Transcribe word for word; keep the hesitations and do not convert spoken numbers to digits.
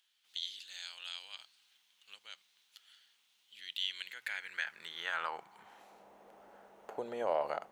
ปีแล้วแล้วอะแล้วแบบอยู่ดีมันก็กลายเป็นแบบนี้อะเราพูดไม่ออกอะ